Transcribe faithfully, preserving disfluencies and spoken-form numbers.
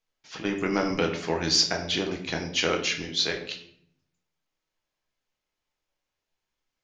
Fliegr remembered for his Anglican church music.